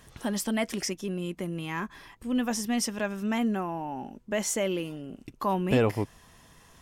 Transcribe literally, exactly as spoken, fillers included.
Θα είναι στο Netflix εκείνη η ταινία, που είναι βασισμένη σε βραβευμένο best-selling comic. Πέροχο.